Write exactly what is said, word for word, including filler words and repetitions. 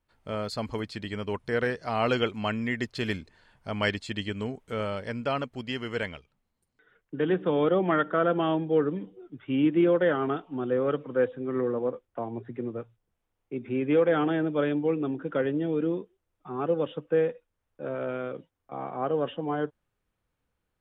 സംഭവിച്ചിരിക്കുന്നത്. ഒട്ടേറെ ആളുകൾ മണ്ണിടിച്ചിലിൽ മരിച്ചിരിക്കുന്നു. എന്താണ് പുതിയ വിവരങ്ങൾ? ഡെലിസ്, ഓരോ മഴക്കാലമാകുമ്പോഴും ഭീതിയോടെയാണ് മലയോര പ്രദേശങ്ങളിലുള്ളവർ താമസിക്കുന്നത്. ഈ ഭീതിയോടെയാണ് എന്ന് പറയുമ്പോൾ നമുക്ക് കഴിഞ്ഞ ഒരു ആറ് വർഷത്തെ ആറ് വർഷമായ